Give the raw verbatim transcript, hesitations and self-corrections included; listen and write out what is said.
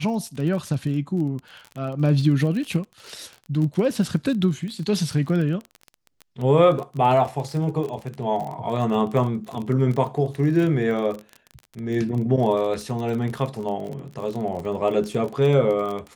D'ailleurs, ça fait écho à ma vie aujourd'hui, tu vois. Donc ouais, ça serait peut-être Dofus. Et toi, ça serait quoi d'ailleurs? Ouais, bah, bah alors forcément, comme- en fait, en- en vrai, on a un peu, un, un peu le même parcours tous les deux, mais, euh, mais donc bon, euh, si on a le Minecraft, on en, t'as raison, on reviendra là-dessus après. euh,